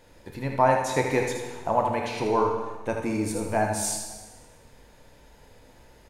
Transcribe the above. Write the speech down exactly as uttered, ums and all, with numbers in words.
If you didn't buy a ticket, I want to make sure that these events